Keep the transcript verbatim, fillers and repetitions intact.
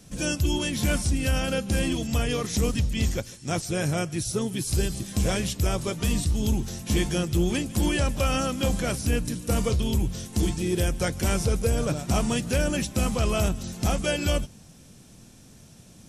Chegando em Jaciara dei o maior show de pica. Na Serra de São Vicente já estava bem escuro. Chegando em Cuiabá meu cacete estava duro. Fui direto à casa dela, a mãe dela estava lá. A velhota